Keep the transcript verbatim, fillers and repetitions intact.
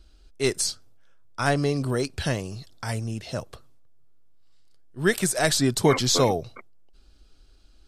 It's, I'm in great pain. I need help. Rick is actually a tortured soul.